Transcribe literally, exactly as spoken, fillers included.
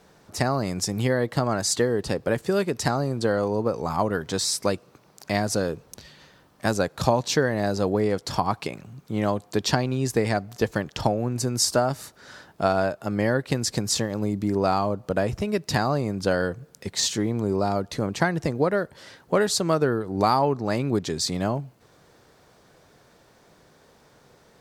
Italians, and here I come on a stereotype, but I feel like Italians are a little bit louder, just like as a as a culture and as a way of talking. You know, the Chinese, they have different tones and stuff. Uh, Americans can certainly be loud, but I think Italians are extremely loud too. I'm trying to think, what are what are some other loud languages, you know?